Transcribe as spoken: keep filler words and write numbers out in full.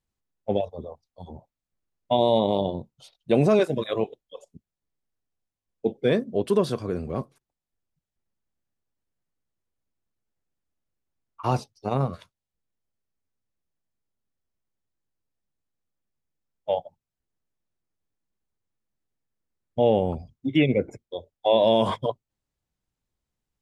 어, 맞아, 맞아. 어. 어, 어. 영상에서 막 여러 번 봤어. 어때? 어쩌다 시작하게 된 거야? 아, 진짜? 어, 어, 이디엠 같은 거. 어, 어.